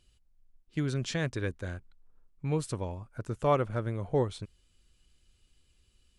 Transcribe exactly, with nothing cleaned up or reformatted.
He was enchanted at that, most of all at the thought of having a horse.